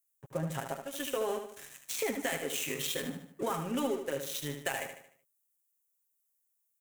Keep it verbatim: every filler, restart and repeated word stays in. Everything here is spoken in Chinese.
观察到，就是说现在的学生，网络的时代，